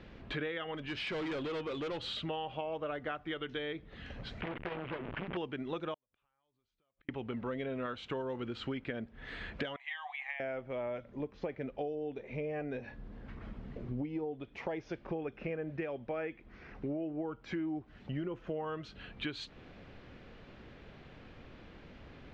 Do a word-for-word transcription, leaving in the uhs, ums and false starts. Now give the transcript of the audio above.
Today I want to just show you a little bit, a little small haul that I got the other day. Some things that people have been, look at all the piles of stuff people have been bringing in our store over this weekend. Down here we have, uh, looks like an old hand wheeled tricycle, a Cannondale bike, World War Two uniforms, just